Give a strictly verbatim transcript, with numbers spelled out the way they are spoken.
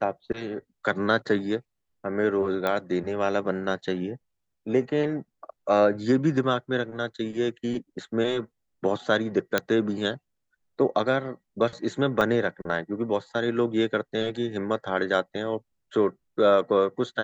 हिसाब से करना चाहिए, हमें रोजगार देने वाला बनना चाहिए। लेकिन आ, ये भी दिमाग में रखना चाहिए कि इसमें बहुत सारी दिक्कतें भी हैं। तो अगर बस इसमें बने रखना है, क्योंकि बहुत सारे लोग ये करते हैं कि हिम्मत हार जाते हैं और चोट आ, कुछ